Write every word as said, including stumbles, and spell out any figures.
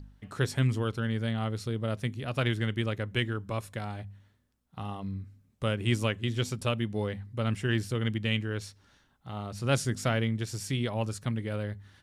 Chris Hemsworth or anything, obviously, but I think he, I thought he was going to be like a bigger buff guy. Um, but he's like he's just a tubby boy, but I'm sure he's still going to be dangerous. Uh, so that's exciting just to see all this come together.